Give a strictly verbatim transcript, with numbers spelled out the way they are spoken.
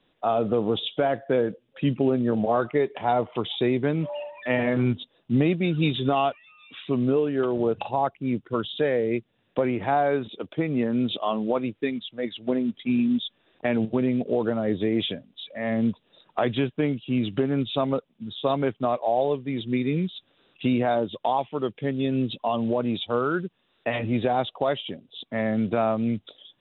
uh, the respect that people in your market have for Saban, and maybe he's not familiar with hockey per se, but he has opinions on what he thinks makes winning teams and winning organizations. And I just think he's been in some, some, if not all of these meetings. He has offered opinions on what he's heard, and he's asked questions. And um,